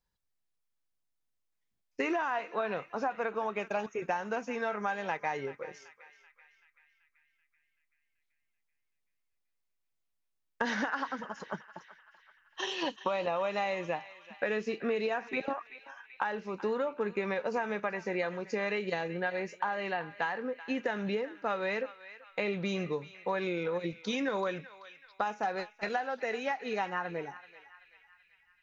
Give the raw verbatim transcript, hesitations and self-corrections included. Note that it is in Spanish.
Sí la hay, bueno, o sea, pero como que transitando así normal en la calle, pues. Buena, buena esa. Pero sí, me iría fijo al futuro porque me, o sea, me parecería muy chévere ya de una vez adelantarme y también para ver el bingo o el, o el kino o el para saber la lotería y ganármela.